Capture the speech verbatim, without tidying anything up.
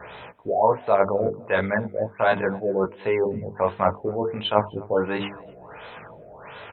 Die Aussage, der Mensch erscheint im Holozäum, ist aus Naturwissenschaftlicher Sicht